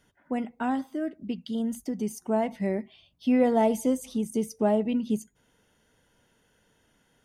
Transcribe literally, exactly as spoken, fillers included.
When Arthur begins to describe her, he realizes he's describing his